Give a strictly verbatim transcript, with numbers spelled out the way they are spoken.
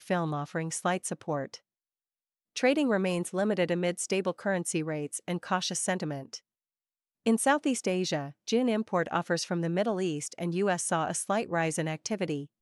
film offering slight support. Trading remains limited amid stable currency rates and cautious sentiment. In Southeast Asia, June import offers from the Middle East and U S saw a slight rise in activity,